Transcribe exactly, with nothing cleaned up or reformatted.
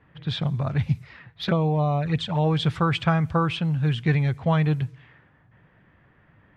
to somebody. So uh, it's always a first-time person who's getting acquainted